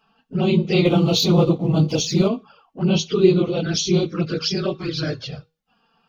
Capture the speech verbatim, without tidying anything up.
No integra en la seua documentació un estudi d'ordenació i protecció del paisatge.